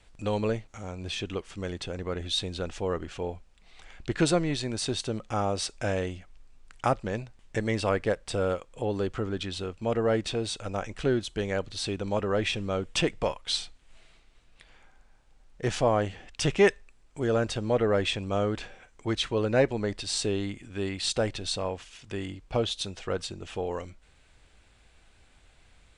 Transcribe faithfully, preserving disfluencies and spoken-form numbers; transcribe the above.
normally, and this should look familiar to anybody who's seen Zenforo before. Because I'm using the system as a admin, it means I get uh, all the privileges of moderators, and that includes being able to see the moderation mode tick box. If I tick it, we'll enter moderation mode, which will enable me to see the status of the posts and threads in the forum.